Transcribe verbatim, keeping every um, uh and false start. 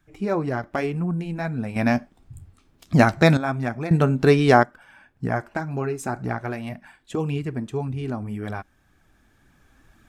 เที่ยวอยากไปนู่นนี่นั่นอะไรเงี้ยนะอยากเต้นรำอยากเล่นดนตรีอยากอยากตั้งบริษัทอยากอะไรเงี้ยช่วงนี้จะเป็นช่วงที่เรามีเวลา